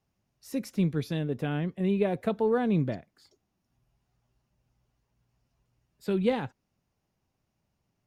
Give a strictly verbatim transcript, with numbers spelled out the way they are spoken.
sixteen percent of the time, and then you got a couple running backs. So yeah.